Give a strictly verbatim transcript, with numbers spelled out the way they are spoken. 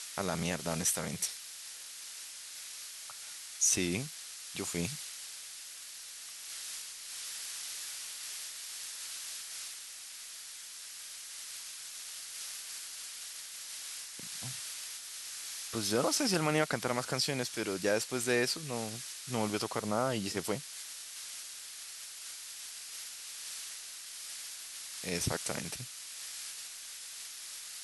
A la mierda, honestamente. Sí, yo fui. Pues yo no sé si el man iba a cantar más canciones, pero ya después de eso no, no volvió a tocar nada y se fue. Exactamente.